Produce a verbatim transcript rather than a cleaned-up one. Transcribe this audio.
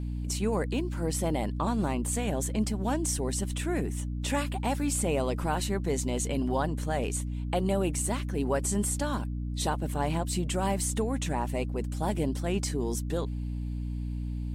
your in-person and online sales into one source of truth. Track every sale across your business in one place and know exactly what's in stock. Shopify helps you drive store traffic with plug-and-play tools built